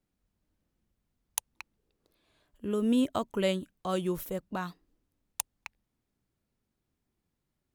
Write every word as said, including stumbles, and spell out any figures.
Lomi okloñ oyufekpa.